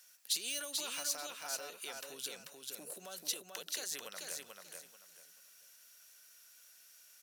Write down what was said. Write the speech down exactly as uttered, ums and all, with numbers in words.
जेरावबो हासार आरो एम्फौजों उखुमा जोबोद गाज्रि मोनामदों